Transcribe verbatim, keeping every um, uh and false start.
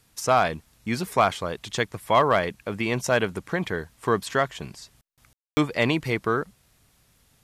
Side, use a flashlight to check the far right of the inside of the printer for obstructions. Remove any paper